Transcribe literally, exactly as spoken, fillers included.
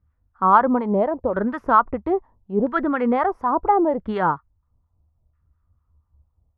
ஆறு மணி நேரம் தொடர்ந்து சாப்பிட்டுட்டு இருபது மணி நேரம் சாப்பிடாம இருக்கியா?